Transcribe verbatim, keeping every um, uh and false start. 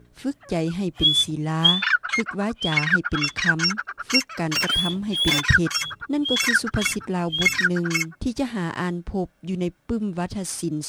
ฝึกใจให้เป็นศีลาฝึกวาจาให้เป็นคำฝึกการกระทำให้เป็นเพชรนั่นก็คือสุภาษิตลาวบทหนึ่งที่จะหาอ่านพบอยู่ในปึ้มวัฒนศิลป์